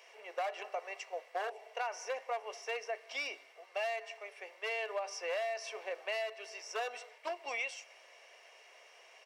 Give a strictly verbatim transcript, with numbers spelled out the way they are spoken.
unidade juntamente com o povo, trazer para vocês aqui o médico, o enfermeiro, o A C S, o remédio, os exames, tudo isso